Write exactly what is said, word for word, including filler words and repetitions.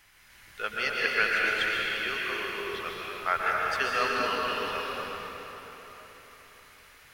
The main difference between Yogarulism and Antinomianism